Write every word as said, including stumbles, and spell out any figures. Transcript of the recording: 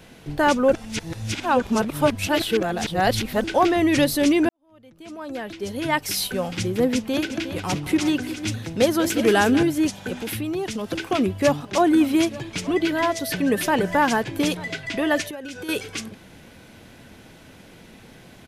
Tableau. Au menu de ce numéro, des témoignages, des réactions, des invités en public, mais aussi de la musique. Et pour finir, notre chroniqueur Olivier nous dira tout ce qu'il ne fallait pas rater de l'actualité.